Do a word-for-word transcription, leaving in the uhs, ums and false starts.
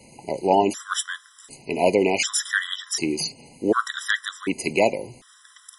uh, law enforcement, and other national security agencies work effectively together